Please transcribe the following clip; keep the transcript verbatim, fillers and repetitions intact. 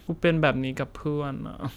กูเป็นแบบนี้กับเพื่อนอะ